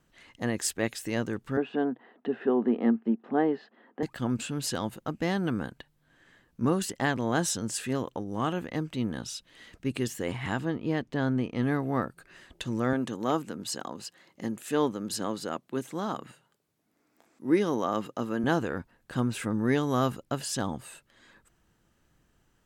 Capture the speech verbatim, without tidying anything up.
and expects the other person to fill the empty place that comes from self-abandonment. Most adolescents feel a lot of emptiness because they haven't yet done the inner work to learn to love themselves and fill themselves up with love. Real love of another comes from real love of self.